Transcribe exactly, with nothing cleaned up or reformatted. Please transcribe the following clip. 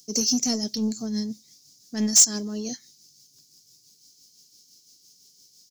بدهی تلقی میکنن و نه سرمایه.